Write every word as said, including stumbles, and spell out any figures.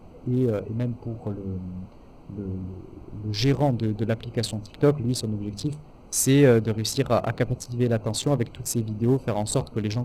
Et, euh, et même pour le, le, le gérant de, de l'application TikTok, lui, son objectif, c'est euh, de réussir à, à captiver l'attention avec toutes ces vidéos, faire en sorte que les gens